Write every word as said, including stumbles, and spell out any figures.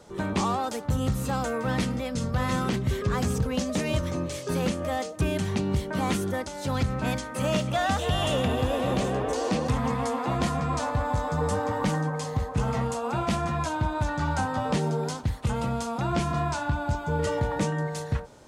All the kids are running round. Ice cream drip, take a dip, pass the joint and take a hit.